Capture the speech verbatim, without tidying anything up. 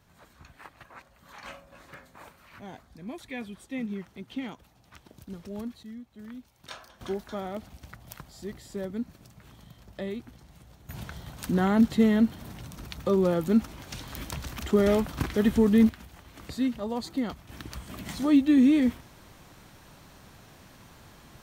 Alright, now most guys would stand here and count. You know, one, two, three, four, five, six, seven, eight, nine, ten, eleven, twelve, thirteen, fourteen. See, I lost count. So what you do here